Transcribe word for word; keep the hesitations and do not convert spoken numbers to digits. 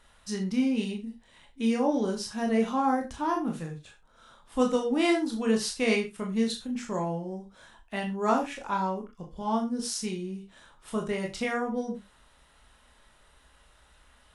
Indeed, Aeolus had a hard time of it, for the winds would escape from his control and rush out upon the sea for their terrible